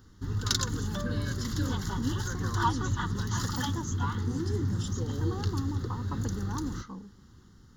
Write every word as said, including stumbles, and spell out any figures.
Моя мама, папа по делам ушел.